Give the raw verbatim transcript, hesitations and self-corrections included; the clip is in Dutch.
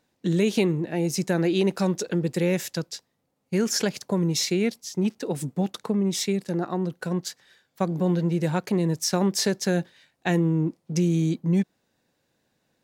liggen. En je ziet aan de ene kant een bedrijf dat heel slecht communiceert, niet of bot communiceert. En aan de andere kant vakbonden die de hakken in het zand zetten en die nu